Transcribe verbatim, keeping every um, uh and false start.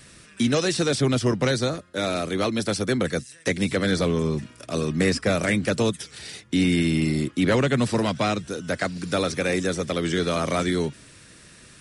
I no deixa de ser una sorpresa eh, arribar al mes de setembre, que tècnicament és el, el mes que arrenca tot, i, i veure que no forma part de cap de les graelles de televisió i de la ràdio